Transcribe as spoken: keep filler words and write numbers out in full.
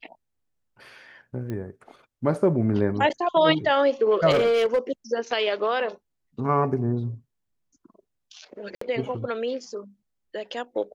Ai, ai. Mas tá bom, Milena. Mas tá bom então, Heitor. Cara, É, eu vou precisar sair agora, ah, beleza. porque eu tenho Fechou. compromisso daqui a pouco.